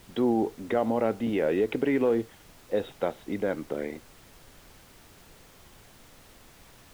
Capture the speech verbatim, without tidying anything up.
Du gamma-radiaj ekbriloj estas identaj.